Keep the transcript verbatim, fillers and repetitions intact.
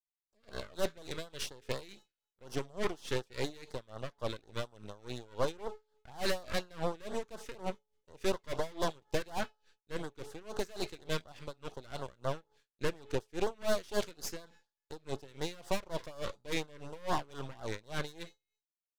اعجبنا الامام الشافعي وجمهور الشافعيه كما نقل الامام النووي وغيره على انه لم يكفرهم، فرقه ضاله مبتدعه لم يكفرهم، وكذلك الامام احمد نقل عنه انه لم يكفرهم. وشيخ الاسلام ابن تيميه فرق بين النوع والمعين. يعني ايه؟